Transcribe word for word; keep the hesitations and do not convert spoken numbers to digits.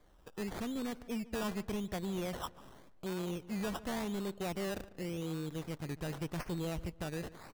el Sanguinat és plaç de trenta dies. Eh, ya está en el Ecuador, eh, desde territorios de Castelló afectados,